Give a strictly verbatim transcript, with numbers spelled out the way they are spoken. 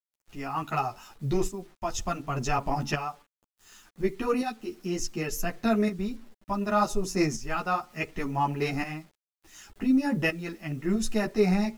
यह आंकड़ा दो सौ पचपन पर जा पहुंचा। विक्टोरिया के एज केयर सेक्टर में भी पंद्रह सौ से ज्यादा एक्टिव मामले हैं। प्रीमियर डैनियल एंड्रूज कहते हैं